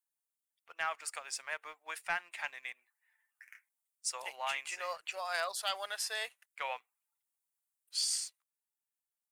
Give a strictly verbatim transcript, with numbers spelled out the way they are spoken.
But now I've just got this in my head, but with fan cannoning sort of lines. Do, do, you know, do you know what else I want to say? Go on. S